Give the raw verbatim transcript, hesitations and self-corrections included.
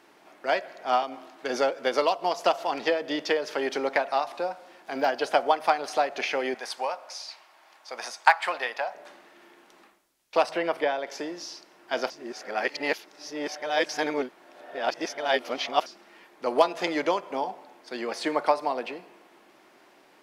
right? Um, there's, a, there's a lot more stuff on here, details for you to look at after, and I just have one final slide to show you this works. So this is actual data. Clustering of galaxies as a the one thing you don't know, so you assume a cosmology.